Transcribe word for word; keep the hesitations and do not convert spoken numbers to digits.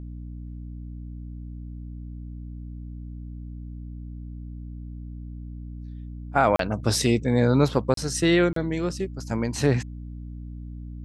Ah, bueno, pues sí, teniendo unos papás así, un amigo así, pues también se